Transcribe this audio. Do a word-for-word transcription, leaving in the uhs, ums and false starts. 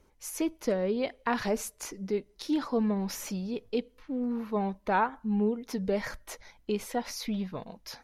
Cet œil arreste de chiromancie épouvanta moult Berthe et sa suivante.